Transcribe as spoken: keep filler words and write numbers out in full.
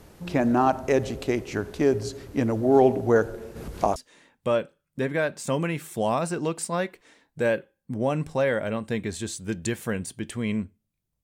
Cannot educate your kids in a world where... Uh, but they've got so many flaws, it looks like, that one player, I don't think, is just the difference between